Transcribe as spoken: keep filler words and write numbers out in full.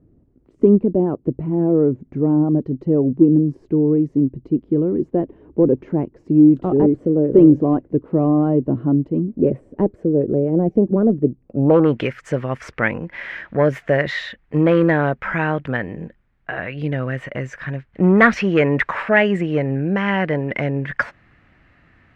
think about the power of drama to tell women's stories in particular? Is that what attracts you to oh, absolutely. Things like The Cry, The Hunting? Yes, absolutely. And I think one of the many gifts of Offspring was that Nina Proudman, uh, you know, as as kind of nutty and crazy and mad and, and